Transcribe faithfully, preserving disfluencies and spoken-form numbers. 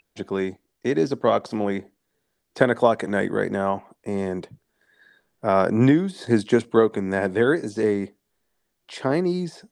It is approximately ten o'clock at night right now, and uh, news has just broken that there is a Chinese